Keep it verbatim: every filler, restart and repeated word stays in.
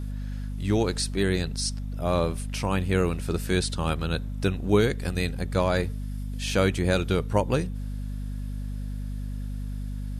your experience of trying heroin for the first time and it didn't work, and then a guy showed you how to do it properly?